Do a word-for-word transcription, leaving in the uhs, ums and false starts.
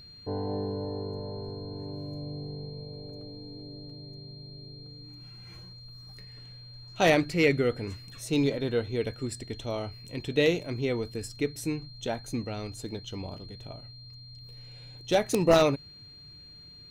Hi, I'm Taya Gherkin, Senior Editor here at Acoustic Guitar, and today I'm here with this Gibson Jackson Browne signature model guitar. Jackson Browne